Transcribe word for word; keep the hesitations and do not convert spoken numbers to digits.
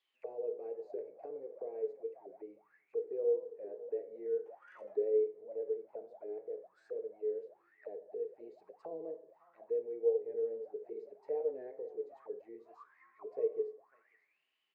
followed by the second coming of Christ, which will be fulfilled at that year and day whenever he comes back after seven years at the Feast of Atonement. And then we will enter into the Feast of Tabernacles, which is where Jesus will take his